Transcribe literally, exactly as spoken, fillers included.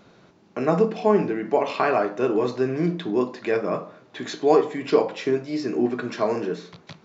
another point the report highlighted was the need to work together to exploit future opportunities and overcome challenges